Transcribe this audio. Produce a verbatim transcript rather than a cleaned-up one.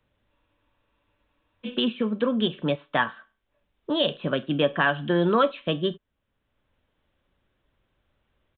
пищу в других местах. Нечего тебе каждую ночь ходить